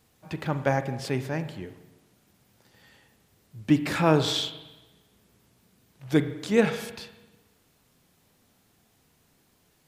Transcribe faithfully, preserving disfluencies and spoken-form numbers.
to come back and say thank you. Because the gift